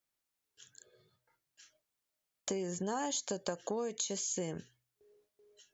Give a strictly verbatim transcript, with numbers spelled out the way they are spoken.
ты знаешь что такое часы